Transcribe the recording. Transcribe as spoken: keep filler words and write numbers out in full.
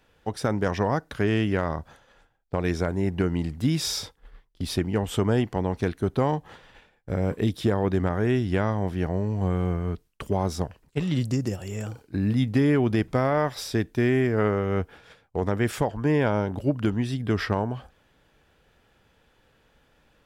Roxane Bergerac, créée il y a, dans les années deux mille dix, qui s'est mis en sommeil pendant quelques temps euh, et qui a redémarré il y a environ euh, trois ans. Quelle est l'idée derrière ? L'idée au départ, c'était... Euh, on avait formé un groupe de musique de chambre